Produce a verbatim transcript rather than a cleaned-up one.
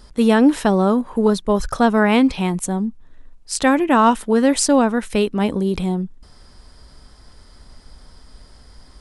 The young fellow, who was both clever and handsome, started off whithersoever fate might lead him.